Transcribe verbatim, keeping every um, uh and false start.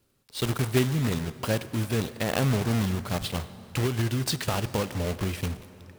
så du kan vælge mellem et bredt udvalg af Amoto Neo-kapsler. Du har lyttet til Kvartibolt Morgenbriefing.